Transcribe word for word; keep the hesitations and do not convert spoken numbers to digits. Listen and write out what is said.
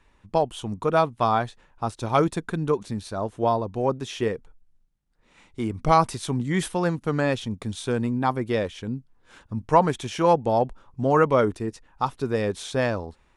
Bob some good advice as to how to conduct himself while aboard the ship. He imparted some useful information concerning navigation and promised to show Bob more about it after they had sailed.